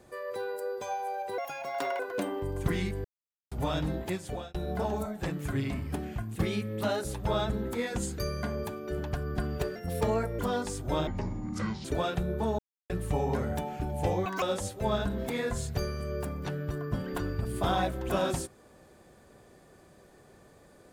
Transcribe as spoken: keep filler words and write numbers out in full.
Three plus one is one more than three. Three plus one is four plus one is one more than four. Four plus one is five plus